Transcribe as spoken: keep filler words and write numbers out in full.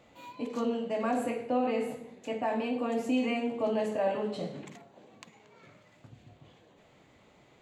y con demás sectores que también coinciden con nuestra lucha.